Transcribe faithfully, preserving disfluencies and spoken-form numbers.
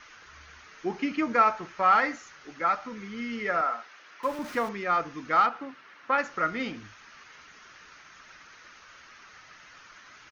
O que, que o gato faz? O gato mia. Como que é o miado do gato? Faz para mim?